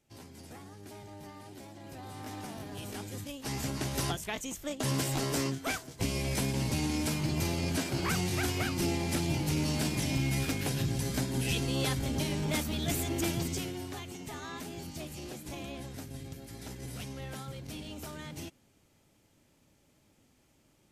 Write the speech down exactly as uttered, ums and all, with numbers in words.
He's off his knees, on Scratchy's fleas. In the afternoon, as we listen to his tune, like a dog is chasing his tail. When we're all in meetings or at